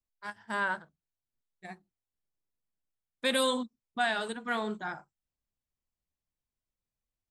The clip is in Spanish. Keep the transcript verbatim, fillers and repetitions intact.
Ajá. Ya. Pero, vaya, otra pregunta.